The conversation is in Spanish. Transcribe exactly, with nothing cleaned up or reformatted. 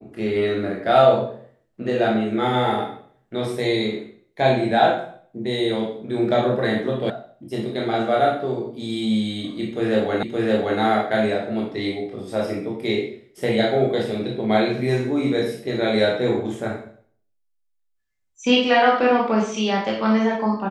que el mercado de la misma, no sé, calidad de, o- de un carro, por ejemplo, Toyota. Siento que más barato y, y pues de buena, y pues de buena calidad, como te digo, pues o sea, siento que sería como cuestión de tomar el riesgo y ver si que en realidad te gusta. Sí, claro, pero pues si ya te pones a comparar